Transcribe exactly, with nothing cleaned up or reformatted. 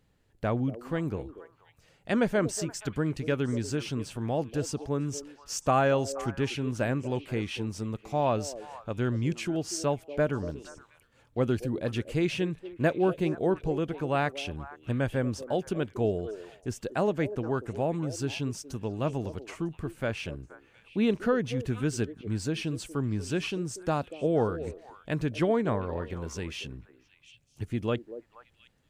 Dawood Kringle. M F M seeks to bring together musicians from all disciplines, styles, traditions, and locations in the cause of their mutual self-betterment. Whether through education, networking, or political action, M F M's ultimate goal is to elevate the work of all musicians to the level of a true profession. We encourage you to visit musicians for musicians dot org and to join our organization. If you'd like